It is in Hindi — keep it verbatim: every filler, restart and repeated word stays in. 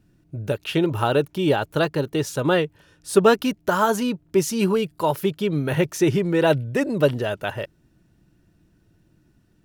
दक्षिण भारत की यात्रा करते समय सुबह की ताज़ी पिसी हुई कॉफ़ी की महक से ही मेरा दिन बन जाता है।